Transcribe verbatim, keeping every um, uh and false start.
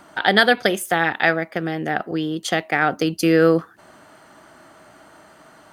Another place that I recommend that we check out, they do